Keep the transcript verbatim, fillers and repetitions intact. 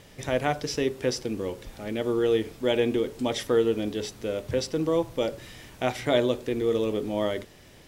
I'd have to say piston broke. I never really read into it much further than just the piston broke, but after I looked into it a little bit more, I